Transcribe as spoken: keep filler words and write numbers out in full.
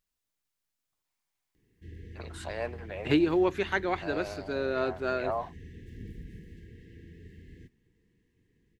الخيال هي العلمي. هو في حاجة واحدة بس ت... آه يعني ت... اه